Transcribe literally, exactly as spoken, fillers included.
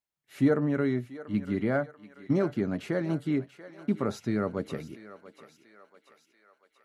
Фермеры, егеря, мелкие начальники и простые работяги.